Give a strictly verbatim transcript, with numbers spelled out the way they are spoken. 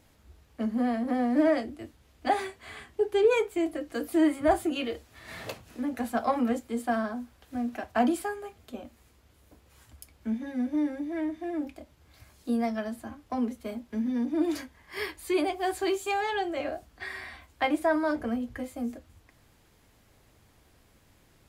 うんふんふんふんってなとりあえずちょっと通じなすぎる。なんかさおんぶしてさ、なんかアリさんだっけ、うんふんふんふんふんって言いながらさおんぶしてうんふんふん吸いながらそういうシーンあるんだよ。アリさんマークの引っ越しセンター